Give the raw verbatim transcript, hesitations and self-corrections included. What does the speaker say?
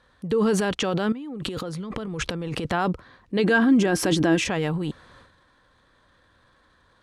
دو ہزار چودہ میں ان کی غزلوں پر مشتمل کتاب نگاہن جا سجدہ شائع ہوئی۔